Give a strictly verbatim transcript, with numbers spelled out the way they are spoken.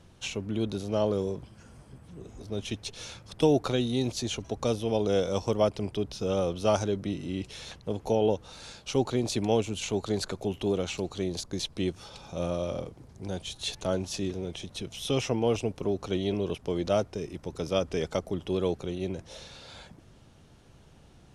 Щоб люди знали, значить, хто українці, щоб показували хорватам тут в Загребі і навколо, що українці можуть, що українська культура, що український спів, значить, танці, значить, все, що можна про Україну розповідати і показати, яка культура України.